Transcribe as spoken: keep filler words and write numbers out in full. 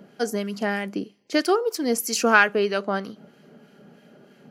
باز نمی کردی؟ چطور میتونستی شوهر پیدا کنی؟